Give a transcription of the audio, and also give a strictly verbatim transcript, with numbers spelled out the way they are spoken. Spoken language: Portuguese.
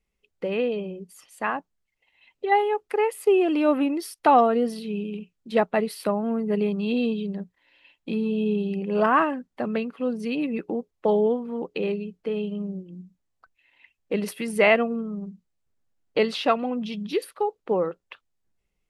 desse, sabe? E aí eu cresci ali ouvindo histórias de, de aparições alienígenas. E lá também, inclusive, o povo, ele tem, eles fizeram, um- eles chamam de discoporto.